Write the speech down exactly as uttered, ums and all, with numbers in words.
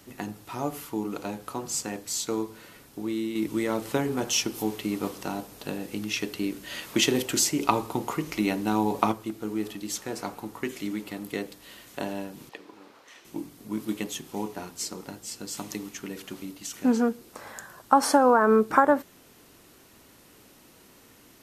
and powerful uh, concept, so we we are very much supportive of that uh, initiative. We should have to see how concretely, and now our people we have to discuss how concretely we can get um, we, we can support that. So that's uh, something which will have to be discussed. Mm-hmm. Also, um, part of